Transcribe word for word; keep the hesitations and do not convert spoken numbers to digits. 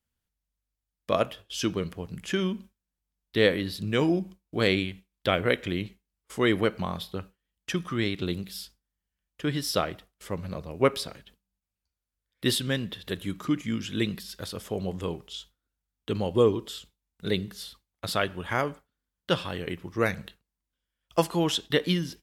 But, super important too, there is no way directly for a webmaster to create links to his site from another website. This meant that you could use links as a form of votes. The more votes, links, a site would have, the higher it would rank. Of course, there is